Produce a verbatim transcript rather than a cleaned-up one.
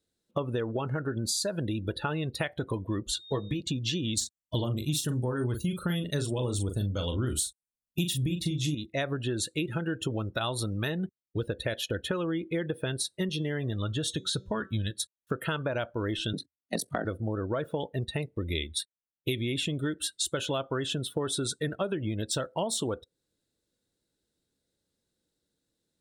of their one hundred seventy Battalion Tactical Groups, or B T Gs, along the eastern border with Ukraine as well as within Belarus. Each B T G averages eight hundred to one thousand men, with attached artillery, air defense, engineering, and logistics support units for combat operations as part of motor rifle and tank brigades. Aviation groups, special operations forces, and other units are also attached